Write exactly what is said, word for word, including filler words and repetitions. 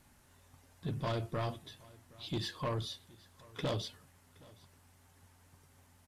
The boy brought his horse closer.